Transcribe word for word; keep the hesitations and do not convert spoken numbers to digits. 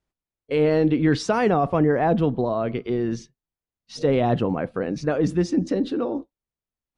And your sign off on your Agile blog is stay agile, my friends. Now, is this intentional?